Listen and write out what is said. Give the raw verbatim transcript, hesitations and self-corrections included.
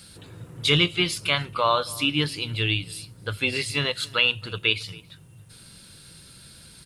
Jellyfish can cause serious injuries, the physician explained to the patient.